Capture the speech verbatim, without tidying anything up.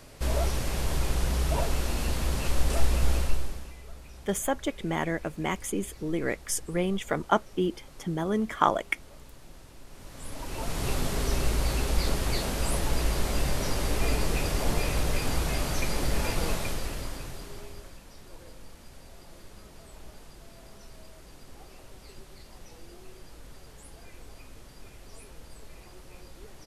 The subject matter of Maxie's lyrics range from upbeat to melancholic.